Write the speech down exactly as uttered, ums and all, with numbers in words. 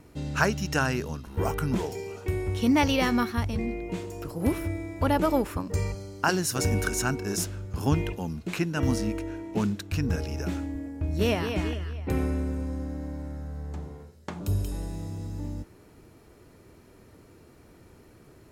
Heidi Dai und Rock'n'Roll. Kinderliedermacherin. Beruf oder Berufung? Alles, was interessant ist rund um Kindermusik und Kinderlieder. Yeah. yeah.